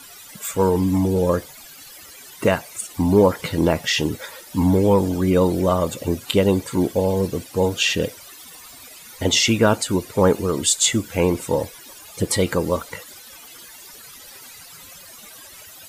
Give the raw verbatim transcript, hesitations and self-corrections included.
for more depth, more connection, more real love, and getting through all of the bullshit. And she got to a point where it was too painful to take a look.